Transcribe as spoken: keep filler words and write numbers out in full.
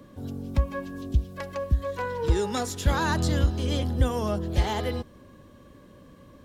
You must try to ignore that.